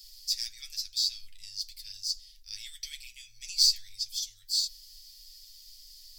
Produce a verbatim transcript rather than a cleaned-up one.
to have you on this episode is because uh, you were doing a new mini-series of sorts